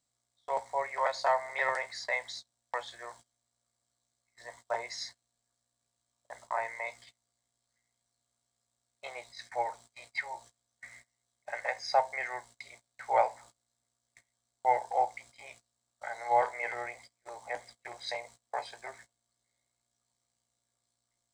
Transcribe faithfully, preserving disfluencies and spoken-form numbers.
So for U S R mirroring, same procedure is in place, and I make init for D two and add submirror D twelve. For O P T and war mirroring, you have to do same procedure.